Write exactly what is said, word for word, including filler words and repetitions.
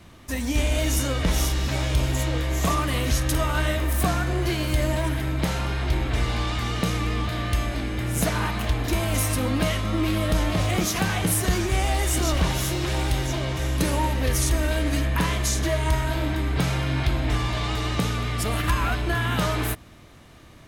Jesus, und ich träum von dir. Sag, gehst du mit mir? Ich heiße Jesus, du bist schön wie ein Stern, so hautnah und